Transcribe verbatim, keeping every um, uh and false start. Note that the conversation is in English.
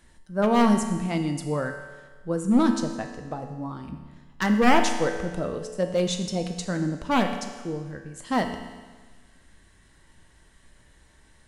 though all his companions were, was much affected by the wine, and Rochfort proposed that they should take a turn in the park to cool Herbie's head.